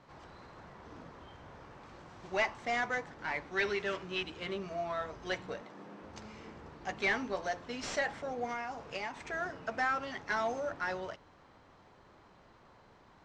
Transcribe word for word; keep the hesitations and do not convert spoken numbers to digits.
Wet fabric, I really don't need any more liquid. Again, we'll let these set for a while. After about an hour, I will